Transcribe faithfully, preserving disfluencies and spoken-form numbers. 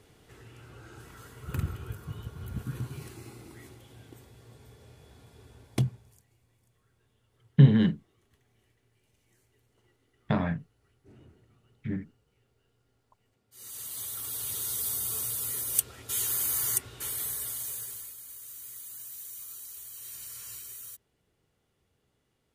うんうん。はい。うん。